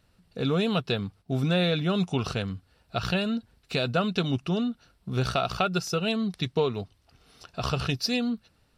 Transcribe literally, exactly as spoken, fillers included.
אלוהים אתם, ובני עליון כולכם, אכן כאדם תמותון וכאחד השרים תיפולו. אך החיצים